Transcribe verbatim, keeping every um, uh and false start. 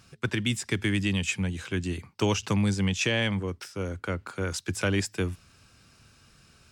потребительское поведение очень многих людей. То, что мы замечаем, вот как специалисты